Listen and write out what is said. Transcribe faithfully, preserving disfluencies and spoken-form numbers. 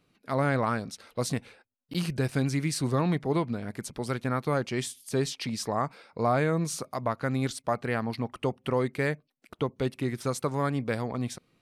ale aj Lions. Vlastne ich defenzívy sú veľmi podobné a keď sa pozriete na to aj cez čísla, Lions a Buccaneers patria možno k top trojke, k top päťke v zastavovaní behov a nech sa